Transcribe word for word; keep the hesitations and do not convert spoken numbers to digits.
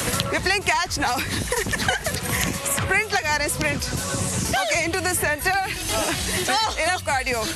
We're playing catch now. Sprint laga rahe, sprint. Okay, into the center. Enough cardio.